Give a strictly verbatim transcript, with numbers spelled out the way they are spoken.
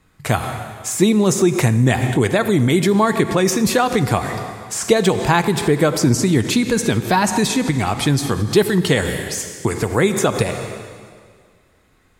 Come, seamlessly connect with every major marketplace and shopping cart. Schedule package pickups and see your cheapest and fastest shipping options from different carriers with the rates update.